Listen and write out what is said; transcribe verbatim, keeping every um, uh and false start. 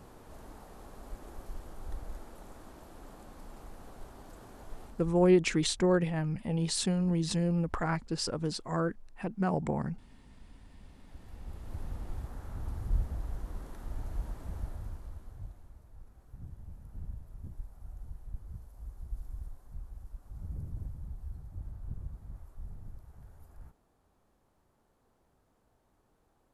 The voyage restored him, and he soon resumed the practice of his art at Melbourne.